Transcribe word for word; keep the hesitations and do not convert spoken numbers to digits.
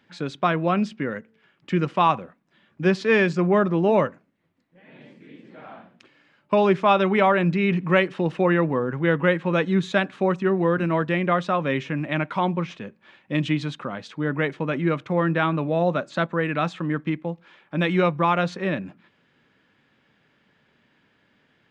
us by one Spirit to the Father. This is the word of the Lord. Thanks be to God. Holy Father, we are indeed grateful for your word. We are grateful that you sent forth your word and ordained our salvation and accomplished it in Jesus Christ. We are grateful that you have torn down the wall that separated us from your people and that you have brought us in